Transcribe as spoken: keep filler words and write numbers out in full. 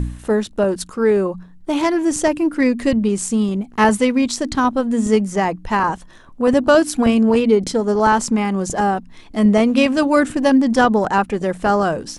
First boat's crew. The head of the second crew could be seen as they reached the top of the zigzag path, where the boatswain waited till the last man was up, and then gave the word for them to double after their fellows.